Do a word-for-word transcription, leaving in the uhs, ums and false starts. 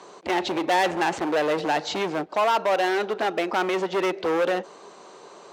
tem atividades na Assembleia Legislativa, colaborando também com a mesa diretora